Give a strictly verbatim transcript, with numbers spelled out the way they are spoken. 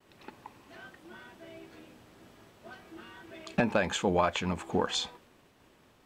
And thanks for watching, of course.